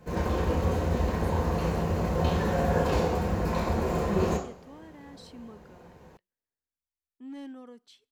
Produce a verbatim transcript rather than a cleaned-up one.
Visetoarea și măgarul. Nenorocit